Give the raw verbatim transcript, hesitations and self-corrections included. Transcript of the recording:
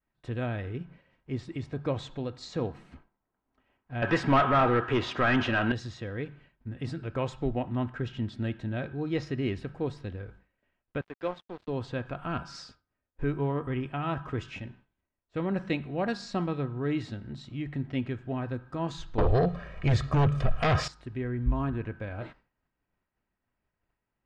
today is, is the gospel itself. Uh, this might rather appear strange and unnecessary. Isn't the gospel what non-Christians need to know? Well, yes, it is. Of course they do. But the gospel is also for us who already are Christian. So I want to think, what are some of the reasons you can think of why the gospel is good for us to be reminded about